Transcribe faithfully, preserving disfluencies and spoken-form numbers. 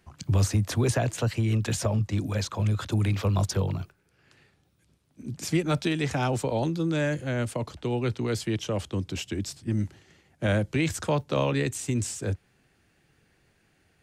Was sind zusätzliche interessante U S-Konjunkturinformationen? Es wird natürlich auch von anderen äh, Faktoren die U S-Wirtschaft unterstützt. Im äh, Berichtsquartal jetzt sind es äh,